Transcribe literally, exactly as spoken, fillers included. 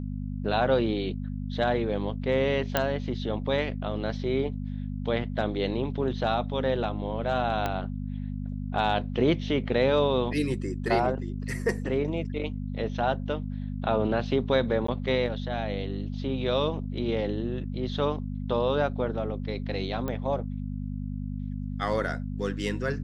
Claro, y, o sea, y vemos que esa decisión, pues, aún así, pues también impulsada por el amor a, a Trixie, creo, Trinity, tal, Trinity. Trinity, exacto. Aún así, pues vemos que, o sea, él siguió y él hizo todo de acuerdo a lo que creía mejor. Ahora, volviendo al